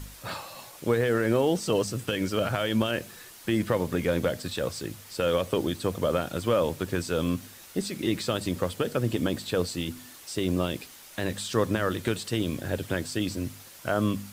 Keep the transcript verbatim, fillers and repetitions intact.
we're hearing all sorts of things about how he might be probably going back to Chelsea. So I thought we'd talk about that as well, because um, it's an exciting prospect. I think it makes Chelsea seem like an extraordinarily good team ahead of next season. Um,